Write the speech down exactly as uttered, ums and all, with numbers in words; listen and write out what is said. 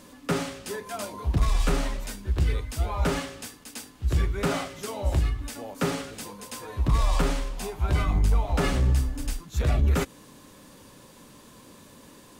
You know, uh, get one, give it up, y'all. Uh, give it up, y'all. Change